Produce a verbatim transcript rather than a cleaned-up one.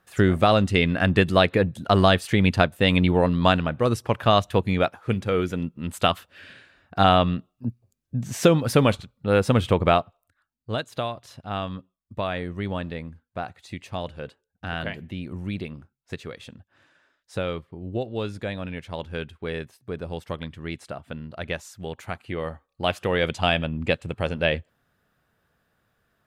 through Valentin and did like a, a live streaming type thing, and you were on mine and my brother's podcast talking about juntos and, and stuff. Um, so so much uh, so much to talk about. Let's start um, by rewinding back to childhood and okay. the reading situation. So what was going on in your childhood with, with the whole struggling to read stuff? And I guess we'll track your life story over time and get to the present day.